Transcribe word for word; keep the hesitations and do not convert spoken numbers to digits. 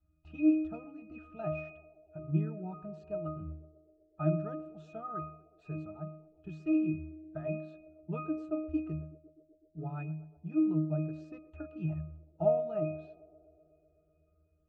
Tea totally defleshed, a mere walking skeleton. I'm dreadful sorry, says I, to see you, Banks, looking so peaked. Why, you look like a sick turkey hen, all legs.